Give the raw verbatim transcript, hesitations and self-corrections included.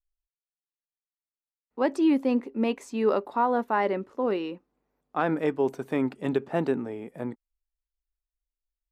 What do you think makes you a qualified employee? I'm able to think independently and